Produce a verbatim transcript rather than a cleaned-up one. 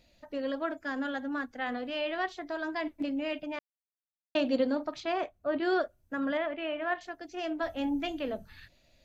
തെറാപ്പികൾ കൊടുക്കുക എന്നുള്ളത് മാത്രമാണ്. ഒരു ഏഴ് വർഷത്തോളം കണ്ടിന്യൂ ആയിട്ട് ഞാൻ ചെയ്തിരുന്നു. പക്ഷെ ഒരു നമ്മള് ഒരു ഏഴ് വർഷമൊക്കെ ചെയ്യുമ്പോൾ എന്തെങ്കിലും